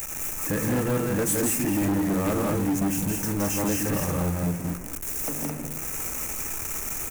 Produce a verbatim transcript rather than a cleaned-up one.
Der innere, lässt sich gerade an diesen Schnitt nach schlechter arbeiten.